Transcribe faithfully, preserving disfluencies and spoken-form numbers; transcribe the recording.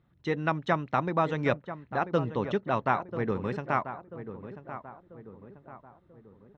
Trên năm trăm tám mươi ba doanh nghiệp đã từng tổ chức đào tạo về đổi mới sáng tạo.